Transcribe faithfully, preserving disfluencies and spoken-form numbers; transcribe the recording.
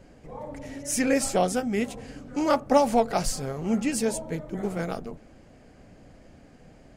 silenciosamente, uma provocação, um desrespeito do governador.